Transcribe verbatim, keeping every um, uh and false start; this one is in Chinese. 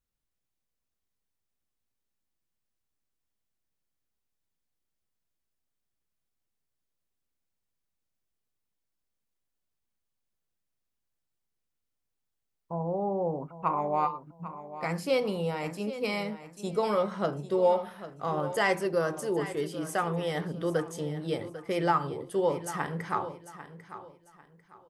哦，好啊，感谢你哎，今天提供了很多呃，在这个自我学习上面很多的经验，可以让我做参考。